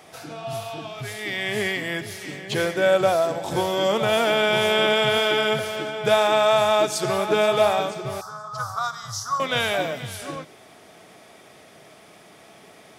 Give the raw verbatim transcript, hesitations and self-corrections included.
که دلم خونه دست رو دلم